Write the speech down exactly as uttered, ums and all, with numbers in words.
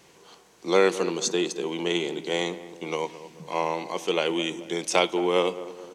learn from the mistakes that we made in the game. You know, um, I feel like we didn't tackle well.